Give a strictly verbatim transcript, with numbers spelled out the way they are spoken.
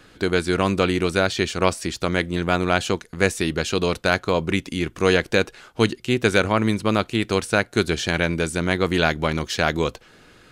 Tövező randalírozás és rasszista megnyilvánulások veszélybe sodorták a brit-ír projektet, hogy kétezer-harmincban a két ország közösen rendezze meg a világbajnokságot.